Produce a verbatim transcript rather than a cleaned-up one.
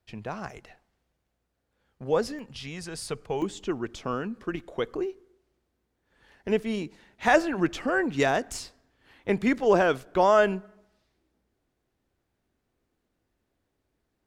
died. Wasn't Jesus supposed to return pretty quickly? And if he hasn't returned yet, and people have gone